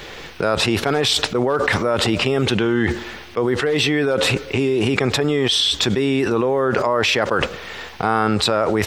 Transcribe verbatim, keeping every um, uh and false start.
that he finished the work that he came to do. But we praise you that he, he continues to be the Lord our shepherd. And uh, we